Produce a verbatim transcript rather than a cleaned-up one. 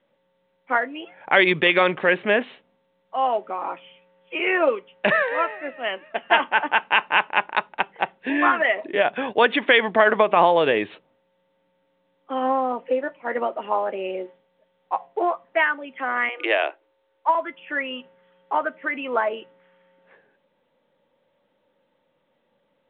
Pardon me? Are you big on Christmas? Oh, gosh. Huge. Love Christmas. Love it. Yeah. What's your favorite part about the holidays? Oh, favorite part about the holidays? Well, family time. Yeah. All the treats, all the pretty lights.